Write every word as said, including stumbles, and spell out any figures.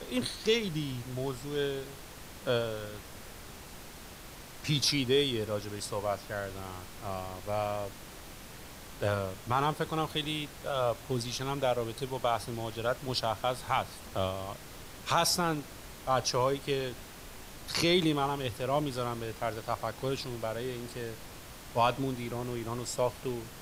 این خیلی موضوع پیچیده‌ایه راجبش صحبت کردن و من هم فکر کنم خیلی پوزیشنم در رابطه با بحث مهاجرت مشخص هست. هستن بچه هایی که خیلی منم احترام میذارم به طرز تفکرشون برای اینکه باید موند ایران و ایران رو ساخت و